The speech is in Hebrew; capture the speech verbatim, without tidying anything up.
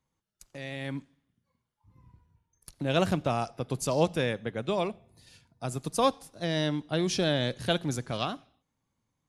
נראה לכם את התוצאות בגדול. אז התוצאות היו שחלק מזה קרה,